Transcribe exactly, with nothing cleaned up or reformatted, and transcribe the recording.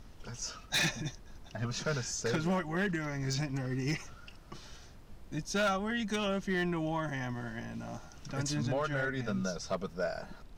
That's. I was trying to say. Because what we're doing isn't nerdy. It's uh, where you go if you're into Warhammer and uh, Dungeons and Dragons. It's more nerdy than this. How about that?